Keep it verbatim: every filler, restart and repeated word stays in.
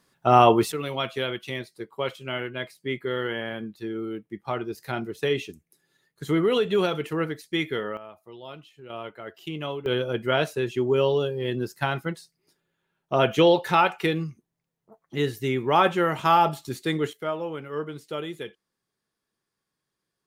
Uh, we certainly want you to have a chance to question our next speaker and to be part of this conversation, because we really do have a terrific speaker uh, for lunch, uh, our keynote address, as you will, in this conference. Uh, Joel Kotkin is the Roger Hobbs Distinguished Fellow in Urban Studies at